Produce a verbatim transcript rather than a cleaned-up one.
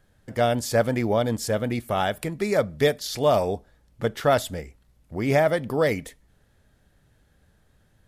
Gone seventy-one and seventy-five can be a bit slow, but trust me, we have it great.